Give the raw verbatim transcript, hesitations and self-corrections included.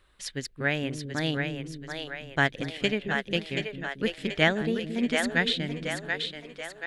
was gray and plain, but it fitted her figure with fidelity and discretion.